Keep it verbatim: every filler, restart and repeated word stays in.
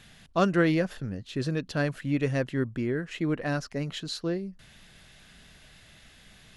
"Andrei Yefimych, isn't it time for you to have your beer?" she would ask anxiously.